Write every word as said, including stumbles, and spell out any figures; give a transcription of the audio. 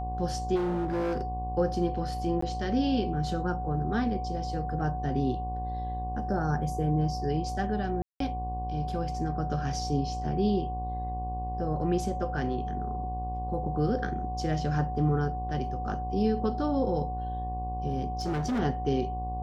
ポスティング、お家にポスティングしたり、まあ、小学校の前でチラシを配ったり、あとは エスエヌエス、インスタグラムで、えー、教室のことを発信したり、とお店とかにあの広告、あのチラシを貼ってもらったりとかっていうことを、えー、ちまちまやって